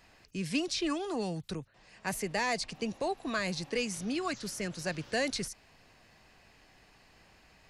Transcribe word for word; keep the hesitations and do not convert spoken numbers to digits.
e vinte e um no outro. A cidade, que tem pouco mais de três mil e oitocentos habitantes,